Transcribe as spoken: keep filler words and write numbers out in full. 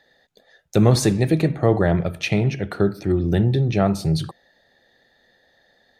The most significant program of change occurred through Lyndon Johnson's